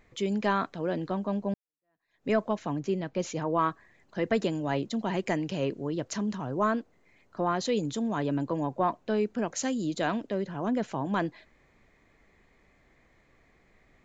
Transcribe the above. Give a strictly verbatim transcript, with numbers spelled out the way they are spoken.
專家討論剛剛公布美國國防戰略嘅時候話，佢不認為中國喺近期會入侵台灣。佢話雖然中華人民共和國對佩洛西議長對台灣嘅訪問